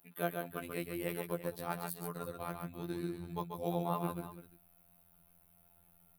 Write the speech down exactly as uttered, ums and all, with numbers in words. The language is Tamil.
ஃபிளிப்கார்ட் கம்பெனிக்கு ஏகப்பட்ட சார்ஜஸ் போடுறத பார்க்கும்போது ரொம்ப கோபமா வருது.